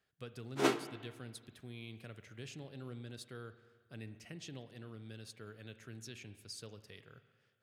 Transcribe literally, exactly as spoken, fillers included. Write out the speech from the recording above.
but delineates the difference between kind of a traditional interim minister, an intentional interim minister, and a transition facilitator.